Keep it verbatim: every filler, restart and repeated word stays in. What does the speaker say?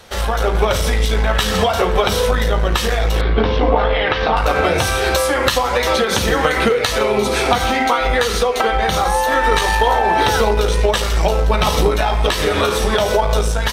Front of us, each and every one of us, freedom or death, the two are anonymous. Symphonic, just hearing good news. I keep my ears open and I steer to the phone. So there's more than hope when I put out the feelers. We all want the same.